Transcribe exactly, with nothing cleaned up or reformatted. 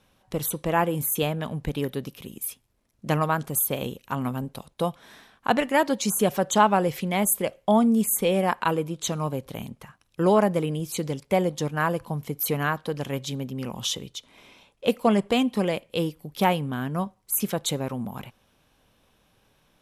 per superare insieme un periodo di crisi. Dal novantasei al novantotto a Belgrado ci si affacciava alle finestre ogni sera alle diciannove e trenta, l'ora dell'inizio del telegiornale confezionato dal regime di Milošević, e con le pentole e i cucchiai in mano si faceva rumore.